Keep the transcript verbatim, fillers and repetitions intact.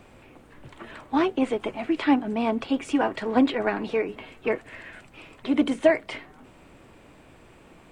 Why is it that every time a man takes you out to lunch around here, you're, you're the dessert?